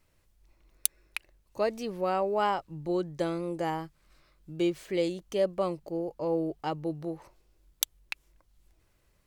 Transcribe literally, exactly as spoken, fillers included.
Côte d'Ivoire waa bondanga be flɛ́ yikɛ banko ɔ́ wɔ abobo.